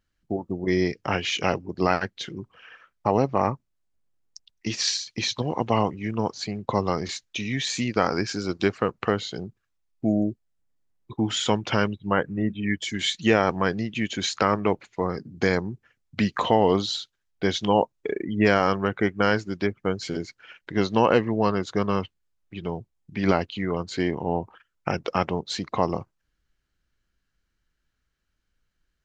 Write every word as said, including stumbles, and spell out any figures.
go the way I sh I would like to. However, it's it's not about you not seeing color. It's do you see that this is a different person who who sometimes might need you to, s- yeah, might need you to stand up for them because there's not, yeah, and recognize the differences because not everyone is gonna, you know, be like you and say, oh, I, I don't see color.